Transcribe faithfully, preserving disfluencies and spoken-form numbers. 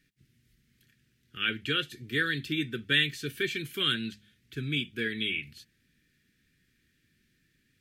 I've just guaranteed the bank sufficient funds to meet their needs.